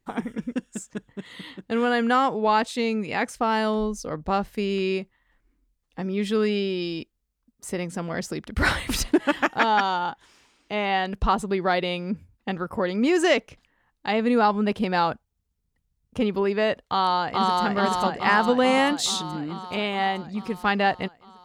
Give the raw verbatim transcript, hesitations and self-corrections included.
And when I'm not watching The X-Files or Buffy, I'm usually sitting somewhere sleep deprived uh, and possibly writing and recording music. I have a new album that came out. Can you believe it? Uh, in uh, September. Uh, it's called uh, Avalanche. Uh, uh, uh, and you can find out in